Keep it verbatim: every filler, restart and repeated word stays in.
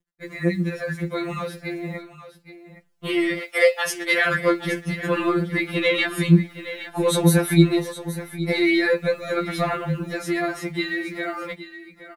Y aspirar cualquier tipo de ingeniería afín, como somos afines, ella depende de la persona, ya sea se quiere dedicar o no se quiere dedicar.